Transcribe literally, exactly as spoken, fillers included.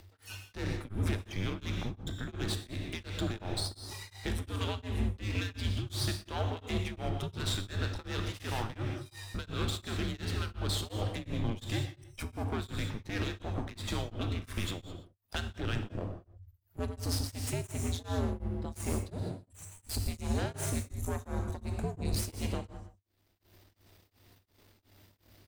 Tel que l'ouverture des comptes, le respect et la tolérance. Elle vous donne rendez-vous dès lundi douze septembre et durant toute la semaine à travers différents lieux, Manos, Cavriès, Malpoisson et Mimouski. Je vous propose de l'écouter, elle répond aux questions d'Odile Frison. Anne Perrin. Notre société était déjà dans C O deux. Ce média-là, c'est pouvoir prendre des cours, mais aussi évident.